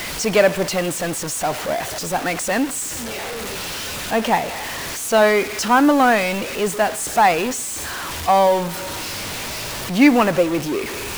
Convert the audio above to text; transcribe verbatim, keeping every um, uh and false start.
to get a pretend sense of self-worth. Does that make sense? Yeah. Okay, so time alone is that space of you want to be with you.